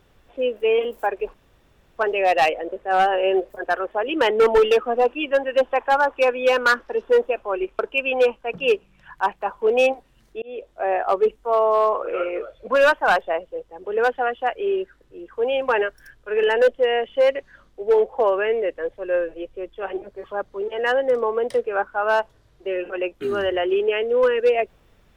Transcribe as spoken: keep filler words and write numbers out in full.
del Parque Juan de Garay. Antes estaba en Santa Rosa Lima, no muy lejos de aquí, donde destacaba que había más presencia policial. ¿Por qué vine hasta aquí? Hasta Junín y eh, Obispo... Eh, Boulevard Zavalla es esta, Boulevard Zavalla y, y Junín. Bueno, porque la noche de ayer hubo un joven de tan solo dieciocho años que fue apuñalado en el momento que bajaba del colectivo de la línea nueve aquí